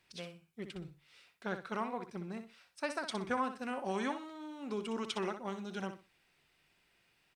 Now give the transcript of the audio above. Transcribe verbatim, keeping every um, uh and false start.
네. 일종의. 그러니까 그런 거기 때문에 사실상 전평한테는 어용 노조로 전락 어용 노조는